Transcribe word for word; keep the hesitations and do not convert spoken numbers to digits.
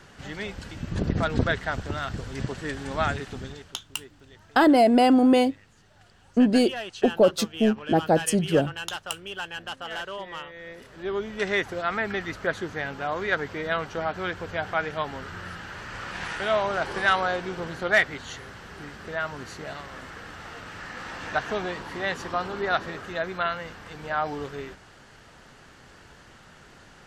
A na-eme emume ndị ụkọchukwu na Cathedral. Devo dire questo, a me mi è dispiaciuto che andavo via perché era un giocatore che poteva fare comodo. Però ora speriamo che lui capito Repic, speriamo che sia. D'altronde Firenze quando via la Fiorentina rimane e mi auguro che